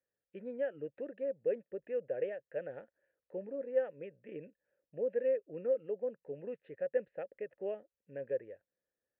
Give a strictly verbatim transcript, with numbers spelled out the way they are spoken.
ᱤᱧ ᱤᱧᱟᱹᱜ ᱞᱩᱛᱩᱨ ᱜᱮ ᱵᱟᱹᱧ ᱯᱟᱹᱛᱭᱟᱹᱣ ᱫᱟᱲᱮᱭᱟᱜ ᱠᱟᱱᱟ ᱾ ᱠᱩᱢᱲᱩ ᱨᱮᱭᱟᱜ ᱢᱤᱫ ᱫᱤᱱ ᱢᱩᱫᱽᱨᱮ ᱩᱱᱟᱹᱜ ᱞᱚᱜᱚᱱ ᱠᱩᱢᱲᱩ ᱪᱮᱠᱟᱛᱮᱢ ᱥᱟᱵ ᱠᱮᱫ ᱠᱚᱣᱟ, ᱱᱟᱜᱟᱨᱤᱭᱟᱹ?